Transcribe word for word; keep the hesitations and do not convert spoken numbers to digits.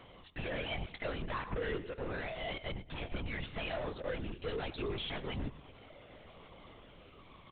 experience going backwards or a, a dip in your sales, or you feel like you were struggling